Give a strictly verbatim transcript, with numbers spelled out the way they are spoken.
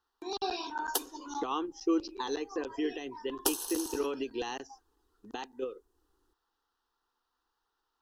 Tom shoots Alex a few times, then kicks him through the glass back door.